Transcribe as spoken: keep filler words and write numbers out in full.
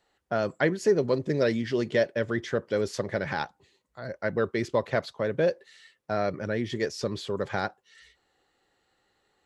Uh, I would say the one thing that I usually get every trip, though, is some kind of hat. I, I wear baseball caps quite a bit, um, and I usually get some sort of hat.